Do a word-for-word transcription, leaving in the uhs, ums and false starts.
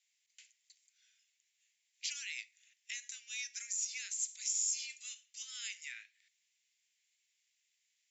Джори, это мои друзья. Спасибо, Баня.